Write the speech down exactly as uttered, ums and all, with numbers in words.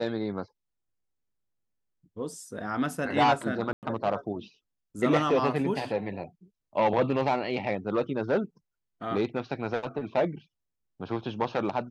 تعمل ايه مثلا؟ بص يعني مثلا ايه رجعت زي ما مثلا؟ انت ما تعرفوش. ايه زمان انا ما الاحتياطات اللي انت اعرفوش. هتعملها؟ اه بغض النظر عن اي حاجه، انت دلوقتي نزلت اه. لقيت نفسك نزلت الفجر، ما شفتش بشر لحد